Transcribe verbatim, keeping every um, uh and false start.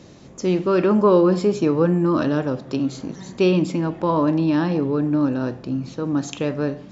so you go don't go overseas you won't know a lot of things stay in Singapore only ah you won't know a lot of things so must travel